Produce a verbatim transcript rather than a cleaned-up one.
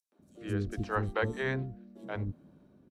V S P track back in, and